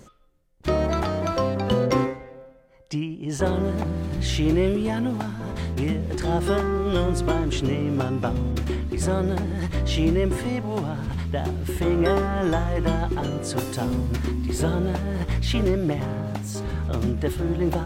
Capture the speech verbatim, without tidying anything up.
Die Sonne schien im Januar, wir trafen uns beim Schneemannbaum. Die Sonne schien im Februar, da fing er leider an zu tauen. Die Sonne schien im März und der Frühling war